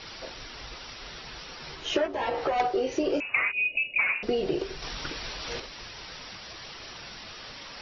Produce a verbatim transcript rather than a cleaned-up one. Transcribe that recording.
Show that core A C is B D.